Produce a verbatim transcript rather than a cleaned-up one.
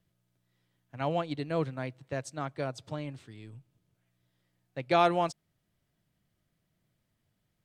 And I want you to know tonight that that's not God's plan for you. That God wants